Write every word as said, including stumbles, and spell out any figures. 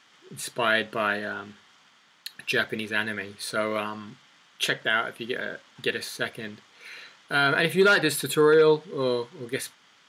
inspired by um, Japanese anime. So um, check that out if you get a, get a second. Um, and if you like this tutorial or, or guess